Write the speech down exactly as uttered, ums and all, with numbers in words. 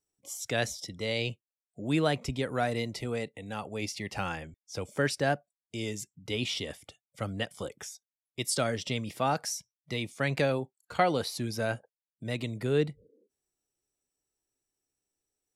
discuss today. We like to get right into it and not waste your time. So first up is Day Shift from Netflix. It stars Jamie Foxx, Dave Franco, Carlos Souza, Megan Good,